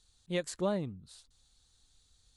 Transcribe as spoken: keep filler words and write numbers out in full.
he exclaims.